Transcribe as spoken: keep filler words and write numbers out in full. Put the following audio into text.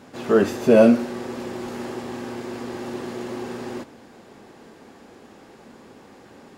It's very thin.